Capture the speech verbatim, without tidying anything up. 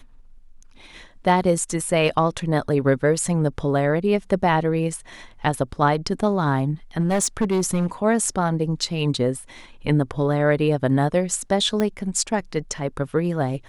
That is to say, alternately reversing the polarity of the batteries as applied to the line and thus producing corresponding changes in the polarity of another specially constructed type of relay